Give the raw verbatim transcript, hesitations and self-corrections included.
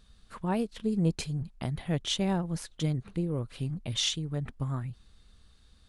quietly knitting, and her chair was gently rocking as she went by.